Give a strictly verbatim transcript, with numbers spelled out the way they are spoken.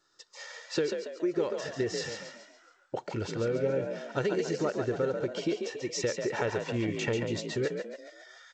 So we got this Oculus logo. I think this is like the developer kit, except it has a few changes to it.